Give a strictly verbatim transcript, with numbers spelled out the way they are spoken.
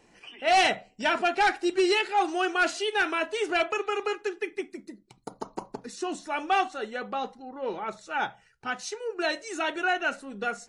Э, я пока к тебе ехал, мой машина, Матис, все сломался, я болтуру, оса. Почему, блядь, иди забирай на свой дос...